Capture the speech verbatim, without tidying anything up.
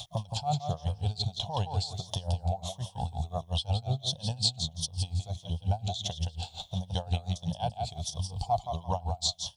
On the contrary, it is notorious that they are more frequently the representatives and instruments of the executive magistrate than the guardians and advocates of the popular rights